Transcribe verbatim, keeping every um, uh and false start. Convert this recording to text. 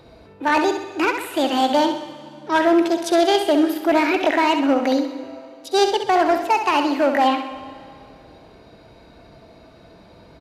वालिद धक से रह गए और उनके चेहरे से मुस्कुराहट गायब हो गई। चेहरे पर गुस्सा तारी हो गया।